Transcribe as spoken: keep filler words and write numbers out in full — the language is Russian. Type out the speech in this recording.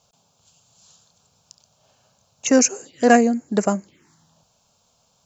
чужой район два